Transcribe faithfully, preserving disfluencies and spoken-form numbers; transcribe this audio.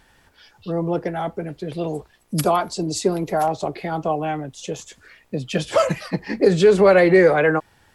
room looking up, and if there's little dots in the ceiling tiles, I'll count all them. It's just, it's just, it's just what I do. I don't know.